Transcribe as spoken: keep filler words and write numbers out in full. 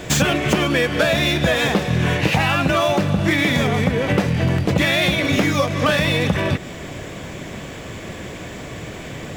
Listen to me, baby, have no fear. The game you are playing